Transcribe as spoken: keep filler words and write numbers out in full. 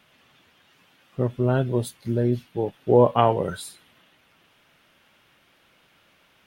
Her flight was delayed for four hours.